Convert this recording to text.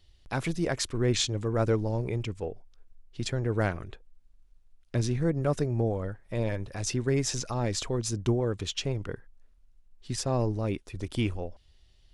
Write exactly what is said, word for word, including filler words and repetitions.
After the expiration of a rather long interval, he turned around. As he heard nothing more, and as he raised his eyes towards the door of his chamber, he saw a light through the keyhole.